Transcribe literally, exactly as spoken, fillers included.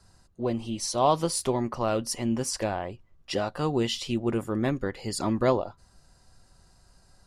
When he saw the storm clouds in the sky, Jaka wished he would have remembered his umbrella.